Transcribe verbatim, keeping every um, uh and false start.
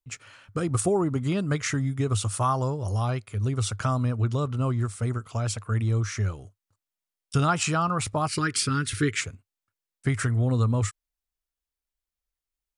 But before we begin, make sure you give us a follow, a like, and leave us a comment. We'd love to know your favorite classic radio show. Tonight's genre spotlight science fiction, featuring one of the most